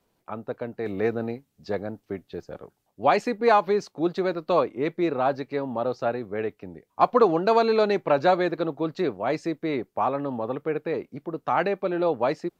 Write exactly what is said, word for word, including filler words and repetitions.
అంతకంటే లేదని జగన్ ట్వీట్ చేశారు. వైసీపీ ఆఫీస్ కూల్చివేతతో ఏపీ రాజకీయం మరోసారి వేడెక్కింది. అప్పుడు ఉండవల్లిలోని ప్రజావేదికను కూల్చి వైసీపీ పాలన మొదలు పెడితే ఇప్పుడు తాడేపల్లిలో వైసీపీ